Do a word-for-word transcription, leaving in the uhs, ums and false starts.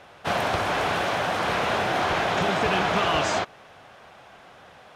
Confident pass.